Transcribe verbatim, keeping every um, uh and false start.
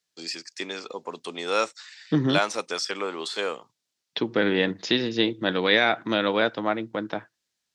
dices que tienes oportunidad, uh-huh. lánzate a hacer lo del buceo. Súper bien, sí, sí, sí, me lo voy a, me lo voy a tomar en cuenta.